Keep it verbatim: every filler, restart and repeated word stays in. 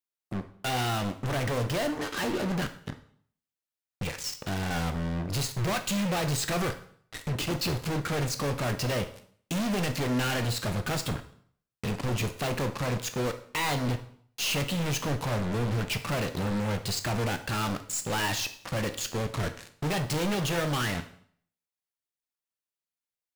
Um, would I go again? I, I would not. Yes. Um, just brought to you by Discover. Get your Food Credit Scorecard today, even if you're not a Discover customer. It includes your FICO credit score, and checking your scorecard won't hurt your credit. Learn more at discover.com slash credit scorecard. We got Daniel Jeremiah